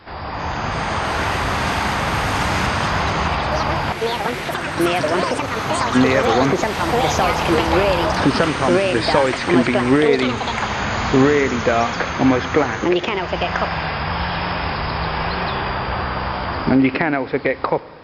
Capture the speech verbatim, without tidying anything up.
Near the one. Near the one. The sides can be really, and sometimes really the sides dark. can be black. really, really dark, almost black. And you can also get copper. And you can also get copper.